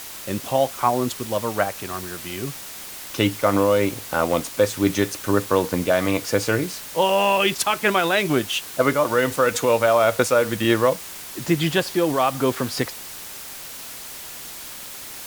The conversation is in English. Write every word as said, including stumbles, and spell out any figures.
And Paul Collins would love a rack in Army Review. Keith Conroy uh, wants best widgets, peripherals and gaming accessories. Oh, he's talking my language. Have we got room for a twelve-hour episode with you, Rob? Did you just feel Rob go from six...